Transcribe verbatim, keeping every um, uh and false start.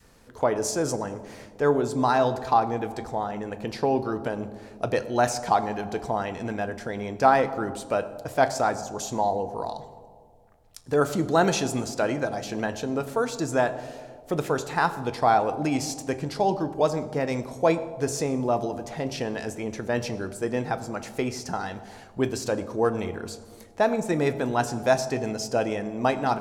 quite as sizzling. There was mild cognitive decline in the control group and a bit less cognitive decline in the Mediterranean diet groups, but effect sizes were small overall. There are a few blemishes in the study that I should mention. The first is that for the first half of the trial at least, the control group wasn't getting quite the same level of attention as the intervention groups. They didn't have as much face time with the study coordinators. That means they may have been less invested in the study and might not have